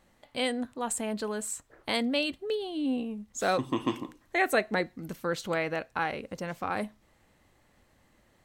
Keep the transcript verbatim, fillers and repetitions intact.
in Los Angeles and made me. So I think that's like my the first way that I identify.